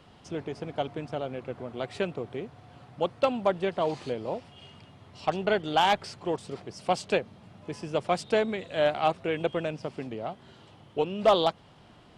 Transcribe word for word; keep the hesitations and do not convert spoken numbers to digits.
ఫెసిలిటీస్ని కల్పించాలనేటటువంటి లక్ష్యంతో మొత్తం budget అవుట్లేలో hundred lakhs crores rupees first time this is the first time after independence of India వంద లక్ష